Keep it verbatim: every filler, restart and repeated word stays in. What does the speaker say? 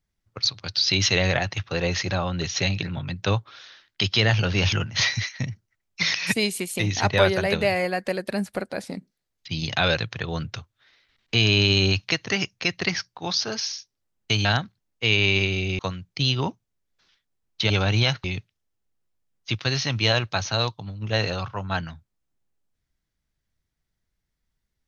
Por supuesto, sí, sería gratis, podrías ir a donde sea en el momento que quieras los días lunes. Sí, sí, Sí, sí. sería Apoyo la bastante idea bueno. de la teletransportación. Sí, a ver, te pregunto. Eh, ¿qué tres, qué tres cosas ya eh, contigo llevarías que si fueses enviado al pasado como un gladiador romano?